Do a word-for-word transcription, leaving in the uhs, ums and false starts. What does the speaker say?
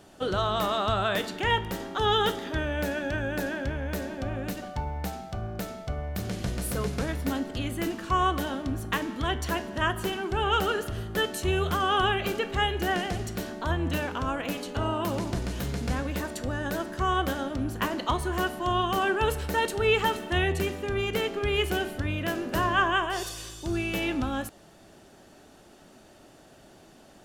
A large gap occurred. So birth month is in columns and blood type that's in rows. The two are independent under R H O. Now we have twelve columns and also have four rows. That we have thirty-three degrees of freedom that we must